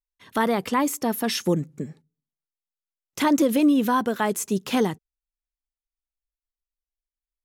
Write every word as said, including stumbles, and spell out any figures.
war der Kleister verschwunden. Tante Winnie war bereits die Keller